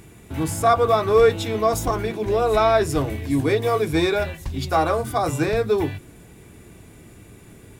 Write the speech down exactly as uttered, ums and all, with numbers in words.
No sábado à noite, o nosso amigo Luan Laison e o Enio Oliveira estarão fazendo